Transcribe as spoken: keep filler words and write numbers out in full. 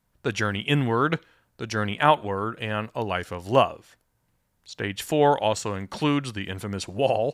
the journey inward, the journey outward, and a life of love. Stage four also includes the infamous wall,